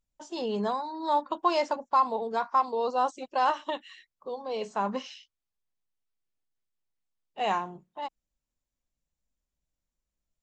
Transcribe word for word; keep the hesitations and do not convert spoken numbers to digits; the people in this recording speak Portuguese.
Assim, não, não que eu conheça algum famo- lugar famoso assim pra comer, sabe? É, é.